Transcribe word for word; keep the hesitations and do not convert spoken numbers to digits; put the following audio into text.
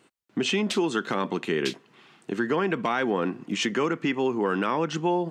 Machine tools are complicated. If you're going to buy one, you should go to people who are knowledgeable